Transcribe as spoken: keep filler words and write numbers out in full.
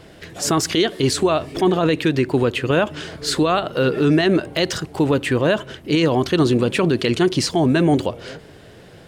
S'inscrire et soit prendre avec eux des covoitureurs, soit euh, eux-mêmes être covoitureurs et rentrer dans une voiture de quelqu'un qui sera au même endroit.